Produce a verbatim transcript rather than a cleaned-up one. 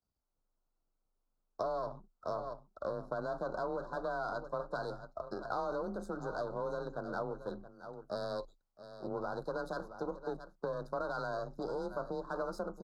اه اه آه، فده كان اول حاجه اتفرجت عليها. اه لو انت سولجر، ايوه هو ده اللي كان اول فيلم. آه وبعد كده مش عارف تروح تت- تتفرج على في ايه، ففي حاجه مثلا في